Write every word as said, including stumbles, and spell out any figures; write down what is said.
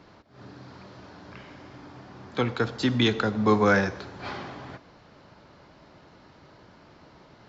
только в тебе как бывает